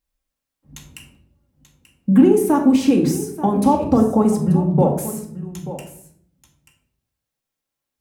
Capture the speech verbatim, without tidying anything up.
Green circle shapes on top turquoise blue box.